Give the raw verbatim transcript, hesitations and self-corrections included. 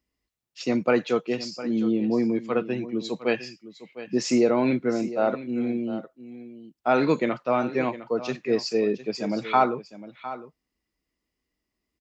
siempre hay choques, siempre hay choques y muy, muy fuertes, muy, incluso, muy fuertes pues, incluso pues decidieron implementar, decidieron implementar un, un, algo que no estaba antes en los coches, que, se, que se llama el halo.